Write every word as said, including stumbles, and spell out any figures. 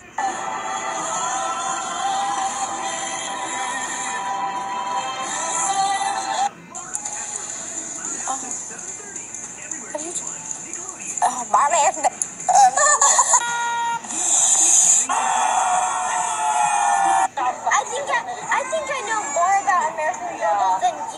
À, bán em đấy. I think I, I think I know more about American Girls than